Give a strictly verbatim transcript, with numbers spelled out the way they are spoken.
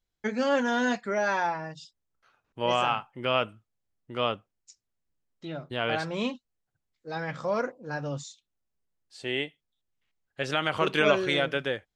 We're gonna crash. Buah, God. God. Tío, ya ves. Para mí, la mejor, la dos. Sí. Es la mejor Fútbol... trilogía, Tete.